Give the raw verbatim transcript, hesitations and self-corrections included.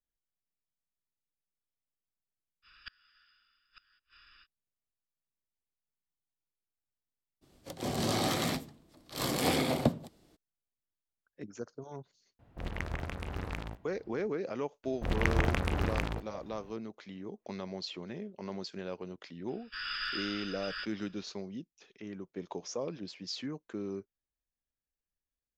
Exactement. Ouais, ouais, ouais. Alors pour, euh, pour la, la, la Renault Clio qu'on a mentionné, on a mentionné la Renault Clio et la Peugeot deux cent huit et l'Opel Corsa, je suis sûr que